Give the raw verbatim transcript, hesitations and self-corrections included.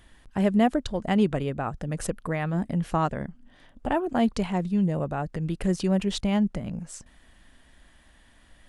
I have never told anybody about them except Grandma and Father, but I would like to have you know about them because you understand things.